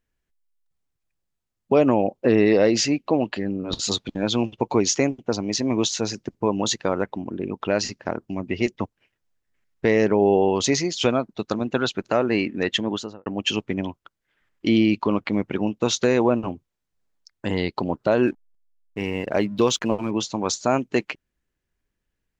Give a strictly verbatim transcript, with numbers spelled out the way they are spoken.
Bueno, eh, ahí sí como que nuestras opiniones son un poco distintas. A mí sí me gusta ese tipo de música, ¿verdad? Como le digo, clásica, algo más viejito. Pero sí, sí, suena totalmente respetable y de hecho me gusta saber mucho su opinión. Y con lo que me pregunta usted, bueno, eh, como tal, eh, hay dos que no me gustan bastante,